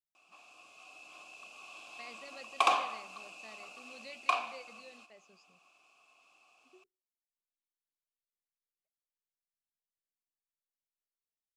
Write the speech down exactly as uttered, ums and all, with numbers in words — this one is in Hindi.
पैसे बच रहे तेरे बहुत सारे, तू मुझे ट्रीट दे दियो इन पैसों से।